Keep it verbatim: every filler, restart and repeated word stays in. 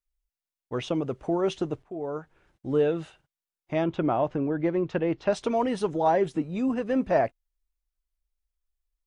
where some of the poorest of the poor live hand to mouth, and we're giving today testimonies of lives that you have impacted.